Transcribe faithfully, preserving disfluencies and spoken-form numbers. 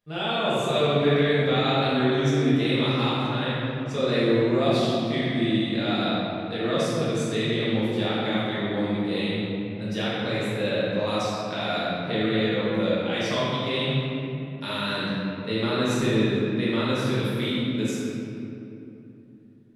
No, so they're doing bad and they're losing the game at halftime, so they rush to the, uh they rush to the stadium with Jack after he won the game, and Jack plays the the last, uh, period of the ice hockey game, and they managed to they managed to defeat this